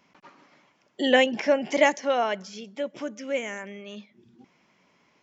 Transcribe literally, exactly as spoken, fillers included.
L'ho incontrato oggi, dopo due anni.